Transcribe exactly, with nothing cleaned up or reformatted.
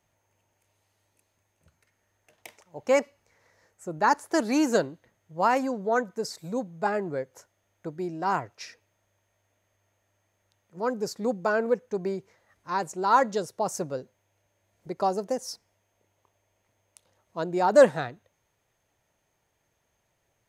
Okay. So, that is the reason why you want this loop bandwidth to be large. You want this loop bandwidth to be as large as possible because of this. On the other hand,